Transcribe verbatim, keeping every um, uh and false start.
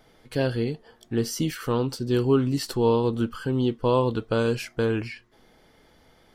Carré, le Sea Front déroule l'histoire du premier port de pêche belge.